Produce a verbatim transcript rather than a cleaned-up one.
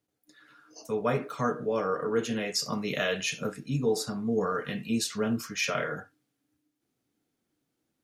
The White Cart Water originates on the edge of Eaglesham Moor in East Renfrewshire.